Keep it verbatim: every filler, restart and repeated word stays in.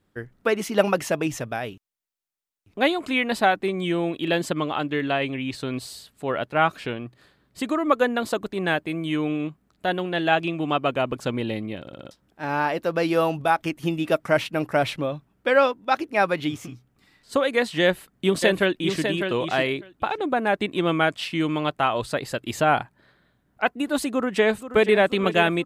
pwede silang magsabay-sabay. Ngayong clear na sa atin yung ilan sa mga underlying reasons for attraction, siguro magandang sagutin natin yung tanong na laging bumabagabag sa millennial. Ah, ito ba yung bakit hindi ka crush ng crush mo? Pero bakit nga ba, J C? So I guess, Jeff, yung central Jeff, issue yung central dito issue. ay paano ba natin i-match yung mga tao sa isa't isa? At dito siguro, Jeff, siguro, pwede Jeff, natin magamit